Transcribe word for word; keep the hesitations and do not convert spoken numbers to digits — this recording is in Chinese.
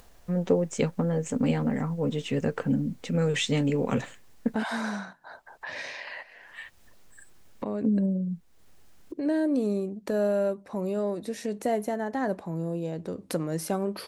他们都结婚了，怎么样了？然后我就觉得可能就没有时间理我了。我嗯，那你的朋友就是在加拿大的朋友也都怎么相处